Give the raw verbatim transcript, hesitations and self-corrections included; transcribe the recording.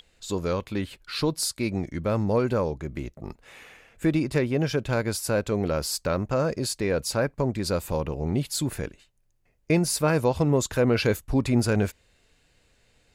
so wörtlich Schutz gegenüber Moldau gebeten. Für die italienische Tageszeitung La Stampa ist der Zeitpunkt dieser Forderung nicht zufällig. In zwei Wochen muss Kreml-Chef Putin seine